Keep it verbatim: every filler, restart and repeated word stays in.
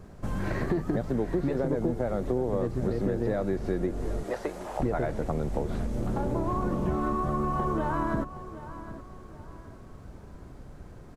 Merci beaucoup, Sylvain, d'être venu faire un tour euh, au cimetière des C D. Merci. On s'arrête, à attendre une pause.